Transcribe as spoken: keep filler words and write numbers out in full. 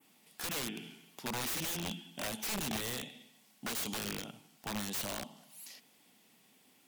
그를 부르시는 주님의 모습을 보면서